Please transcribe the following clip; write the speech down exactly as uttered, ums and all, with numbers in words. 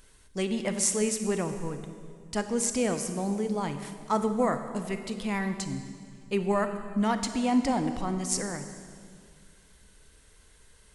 Lady Eversley's Widowhood, Douglas Dale's Lonely Life are the work of Victor Carrington, a work not to be undone upon this earth.